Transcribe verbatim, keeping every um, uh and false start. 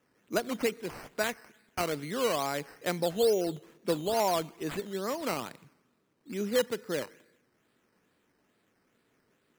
Let me take the speck out of your eye, and behold, the log is in your own eye. You hypocrite.